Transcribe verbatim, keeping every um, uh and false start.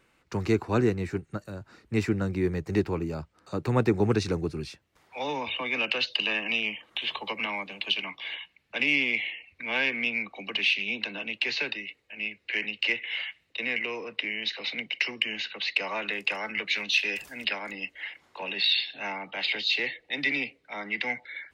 종계 관리에 내슈 내슈 난기에 텐데 돌이야 토마테 고모다시란 거들지 어 소게라 테스트래 아니 디스코컵 나와도 도저는 아니 나의 민 컴퓨터시 단단히 계산이 아니 페니케 테네로 디스커스는 트루 디스커스 가라레 가란 롭션체 아니 가라니 college uh bachelor che endini uh, you don't